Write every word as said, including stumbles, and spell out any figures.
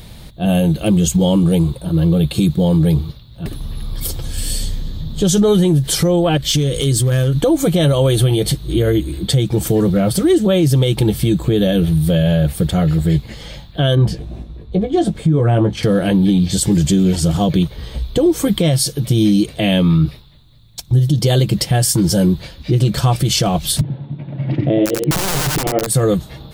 and I'm just wandering, and I'm going to keep wandering. Just another thing to throw at you as well, don't forget always when you're, t you're taking photographs, there is ways of making a few quid out of uh, photography. And if you're just a pure amateur and you just want to do it as a hobby, don't forget the, um, the little delicatessens and little coffee shops uh, are sort of